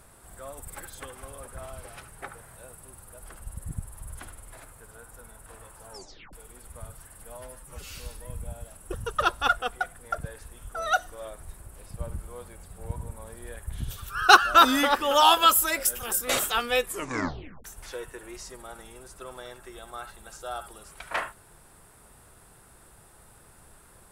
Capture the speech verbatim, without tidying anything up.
Gal kišalo ārā. Jā, tu skaties. Kad veceniem kaut tur izbāzt galvu par šo logu ārā. Piekniedējs tikko klāt. Es varu grozīt spoguli no iekšas. Labas ekstras visam veceniem. Šeit ir visi mani instrumenti, ja mašina sāples.